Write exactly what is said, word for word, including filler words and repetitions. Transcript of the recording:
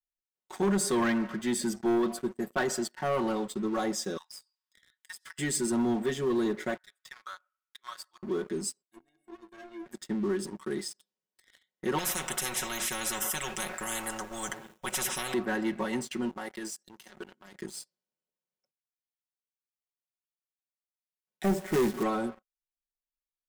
Cortisauring produces boards with their faces parallel to the ray cells. This produces a more visually attractive timber to most woodworkers, and therefore the value of the timber is increased. It also potentially shows off fiddleback grain in the wood, which is highly valued by instrument makers and cabinet makers. As trees grow,